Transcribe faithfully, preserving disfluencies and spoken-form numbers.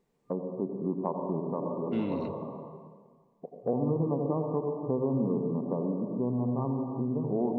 Tek patlıyor, patlıyor. Hmm. Onları mesela çok sevemiyorum mesela. Yüzüklerin Efendisi'nde o